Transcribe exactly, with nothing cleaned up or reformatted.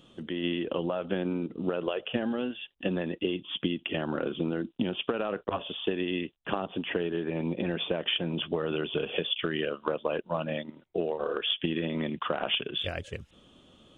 to be eleven red light cameras and then eight speed cameras. And they're, you know, spread out across the city, concentrated in intersections where there's a history of red light running or speeding and crashes. Gotcha.